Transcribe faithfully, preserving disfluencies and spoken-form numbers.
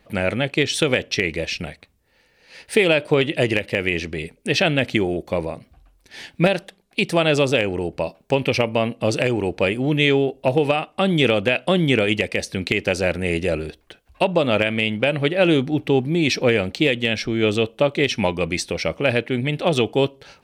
partnernek és szövetségesnek. Félek, hogy egyre kevésbé, és ennek jó oka van. Mert itt van ez az Európa, pontosabban az Európai Unió, ahová annyira, de annyira igyekeztünk kétezer-négy előtt. Abban a reményben, hogy előbb-utóbb mi is olyan kiegyensúlyozottak és magabiztosak lehetünk, mint azok ott,